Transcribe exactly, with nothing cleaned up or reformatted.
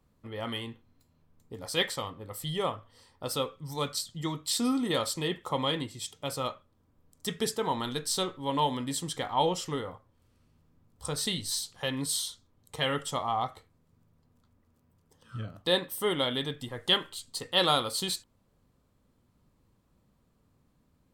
vil jeg mene. Eller sekseren, eller fireren. Altså, hvor t- jo tidligere Snape kommer ind i historien, altså, det bestemmer man lidt selv, hvornår man ligesom skal afsløre præcis hans character arc. Yeah. Den føler jeg lidt, at de har gemt til aller, aller sidst.